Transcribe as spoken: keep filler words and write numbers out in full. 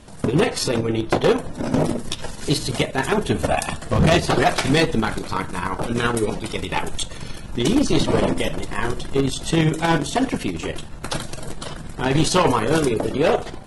The next thing we need to do is to get that out of there. Okay, so we actually made the magnetite now, and now we want to get it out. The easiest way of getting it out is to um, centrifuge it. Uh, if you saw my earlier video,